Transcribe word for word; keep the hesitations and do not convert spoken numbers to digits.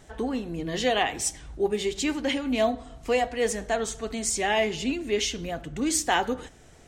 atua em Minas Gerais. O objetivo da reunião foi apresentar os potenciais de investimento do Estado